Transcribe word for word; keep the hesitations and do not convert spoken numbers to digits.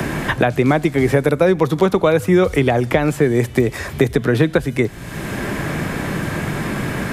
la temática que se ha tratado y, por supuesto, cuál ha sido el alcance de este, de este proyecto. Así que